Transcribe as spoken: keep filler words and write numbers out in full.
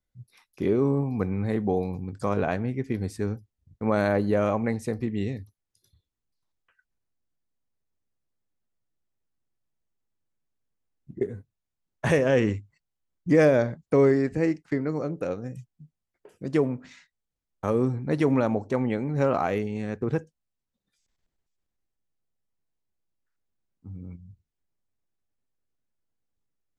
Kiểu mình hay buồn mình coi lại mấy cái phim hồi xưa. Nhưng mà giờ ông đang xem phim gì á? Ê ê, yeah, tôi thấy phim đó cũng ấn tượng ấy. Nói chung, ừ, nói chung là một trong những thể loại ờ, tôi thích. Ừ.